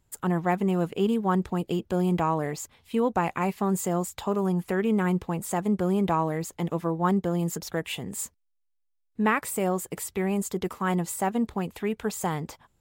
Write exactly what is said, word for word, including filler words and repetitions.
on a revenue of eighty-one point eight billion dollars, fueled by iPhone sales totaling thirty-nine point seven billion dollars and over one billion subscriptions. Mac sales experienced a decline of seven point three percent,